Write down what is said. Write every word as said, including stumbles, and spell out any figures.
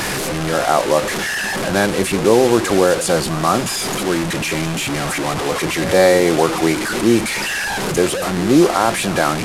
in your Outlook. And then if you go over to where it says month, where you can change, you know, if you want to look at your day, work week, week, there's a new option down here.